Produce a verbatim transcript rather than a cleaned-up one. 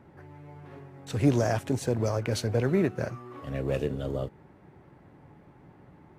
So he laughed and said, well, I guess I better read it then. And I read it and I loved it.